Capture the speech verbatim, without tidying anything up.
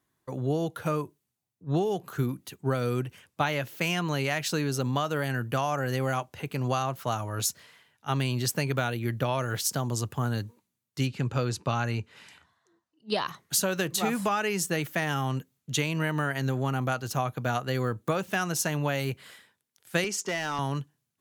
Woolcote, Woolcote Road by a family. Actually, it was a mother and her daughter. They were out picking wildflowers. I mean, just think about it. Your daughter stumbles upon a decomposed body. Yeah. So the two rough. bodies they found, Jane Rimmer and the one I'm about to talk about, they were both found the same way, face down,